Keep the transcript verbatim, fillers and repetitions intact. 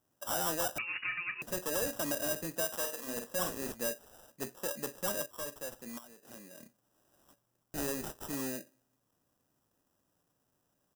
I don't want to take away from it, and I think that's actually the point, is that the, the point of protest, in my opinion, is to